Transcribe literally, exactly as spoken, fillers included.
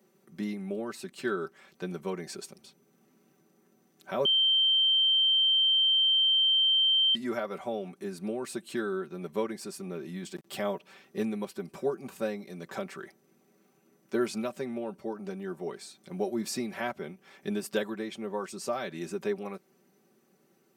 being more secure than the voting systems? How you have at home is more secure than the voting system that they use to count in the most important thing in the country. There's nothing more important than your voice. And what we've seen happen in this degradation of our society is that they want to